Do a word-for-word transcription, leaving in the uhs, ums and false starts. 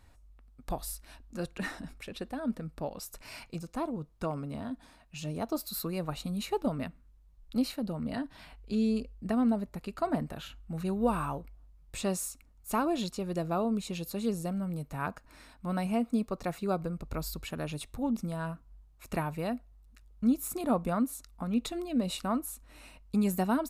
post. Przeczytałam ten post i dotarło do mnie, że ja to stosuję właśnie nieświadomie. Nieświadomie i dałam nawet taki komentarz. Mówię, wow, przez całe życie wydawało mi się, że coś jest ze mną nie tak, bo najchętniej potrafiłabym po prostu przeleżeć pół dnia w trawie, nic nie robiąc, o niczym nie myśląc i nie zdawałam